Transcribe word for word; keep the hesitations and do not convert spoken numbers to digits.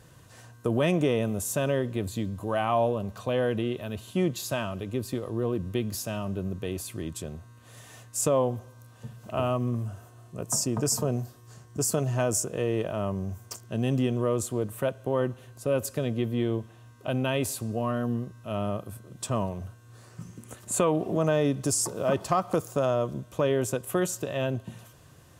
The Wenge in the center gives you growl and clarity and a huge sound. It gives you a really big sound in the bass region. So um, let's see, this one, this one has a, um, an Indian rosewood fretboard, so that's going to give you a nice warm uh, tone. So when I, dis I talk with uh, players at first, and